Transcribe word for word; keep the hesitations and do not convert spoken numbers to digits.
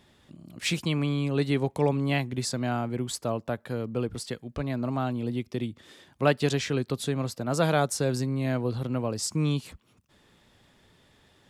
Všichni mý lidi okolo mě, když jsem já vyrůstal, tak byli prostě úplně normální lidi, kteří v létě řešili to, co jim roste na zahrádce, v zimě odhrnovali sníh.